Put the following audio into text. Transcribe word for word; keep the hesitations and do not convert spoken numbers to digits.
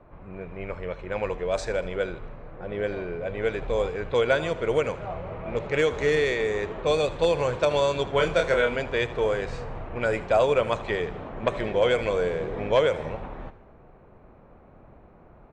ni nos imaginamos lo que va a ser a nivel, a nivel, a nivel de, todo, de todo el año, pero bueno, no, creo que todo, todos nos estamos dando cuenta que realmente esto es una dictadura más que, más que un gobierno, de, un gobierno, ¿no?